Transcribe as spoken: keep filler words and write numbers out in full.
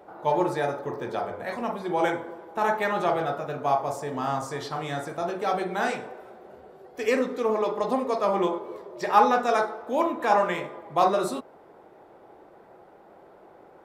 কবর জিয়ারত করতে যাবেন না। এখন আপনি যদি বলেন তারা কেন যাবে না, তাদের বাপ আছে, মা আছে, স্বামী আছে, তাদের কি আবেগ নাই? তো এর উত্তর হলো, প্রথম কথা হলো যে আল্লাহ তাআলা কোন কারণে বা আল্লাহ রাসূল